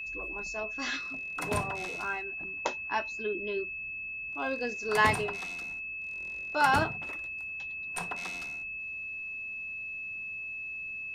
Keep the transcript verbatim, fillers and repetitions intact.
Just log myself out. Whoa, I'm an absolute noob. Probably because it's lagging. But